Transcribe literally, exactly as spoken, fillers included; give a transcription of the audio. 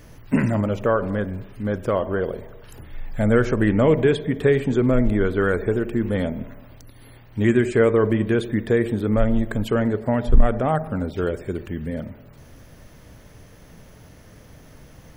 I'm going to start in mid, mid-thought, really. And there shall be no disputations among you as there hath hitherto been. Neither shall there be disputations among you concerning the points of my doctrine as there hath hitherto been.